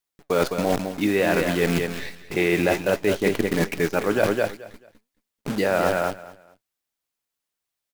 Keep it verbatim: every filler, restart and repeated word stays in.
puedas como idear bien, bien eh, la estrategia que tienes que desarrollar. Ya